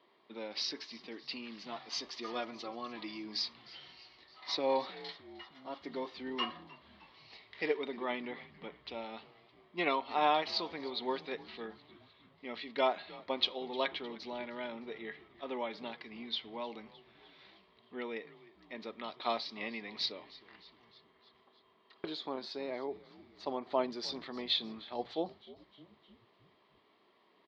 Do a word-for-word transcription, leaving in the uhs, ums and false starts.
the sixty thirteens, not the sixty elevens I wanted to use. So I'll have to go through and hit it with a grinder, but uh, you know, I still think it was worth it for, you know, if you've got a bunch of old electrodes lying around that you're otherwise not going to use for welding. Really, it ends up not costing you anything. So I just want to say I hope someone finds this information helpful.